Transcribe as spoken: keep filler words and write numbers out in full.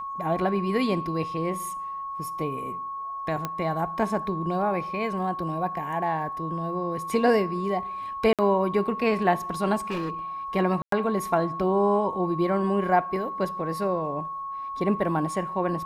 haberla vivido y en tu vejez pues te, te, te adaptas a tu nueva vejez, ¿no? A tu nueva cara, a tu nuevo estilo de vida. Pero yo creo que las personas que, que a lo mejor algo les faltó o vivieron muy rápido, pues por eso quieren permanecer jóvenes